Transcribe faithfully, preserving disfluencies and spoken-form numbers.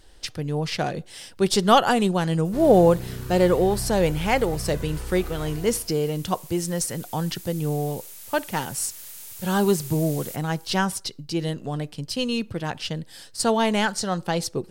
Entrepreneur Show, which had not only won an award, but had also and had also been frequently listed in top business and entrepreneur podcasts. But I was bored and I just didn't want to continue production, so I announced it on Facebook.